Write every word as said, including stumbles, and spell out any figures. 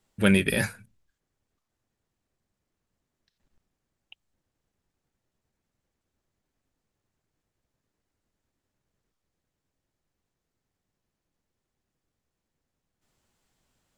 Buena idea.